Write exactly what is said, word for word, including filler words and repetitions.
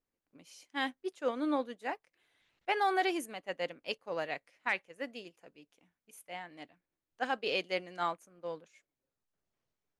Mış. Heh, birçoğunun olacak. Ben onlara hizmet ederim ek olarak. Herkese değil tabii ki. İsteyenlere. Daha bir ellerinin altında olur.